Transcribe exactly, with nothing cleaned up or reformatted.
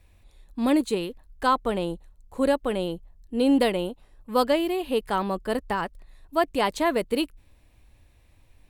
म्हणजे कापणे, खुरपणे, निंदणे वगैरे हे कामं करतात व त्याच्या व्यतिरिक्त